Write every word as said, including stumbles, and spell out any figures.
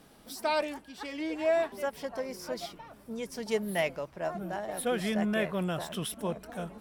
w starym Kisielinie. Zawsze to jest coś niecodziennego, prawda? Coś innego nas tu spotka.